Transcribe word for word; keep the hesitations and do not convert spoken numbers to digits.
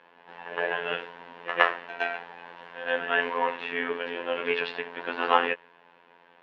And I'm going to, you know, be just because I